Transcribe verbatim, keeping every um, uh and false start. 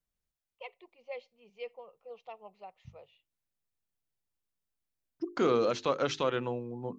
O que é que tu quiseste dizer com que eles estavam a gozar com os fãs? Porque a, histó- a história não, não,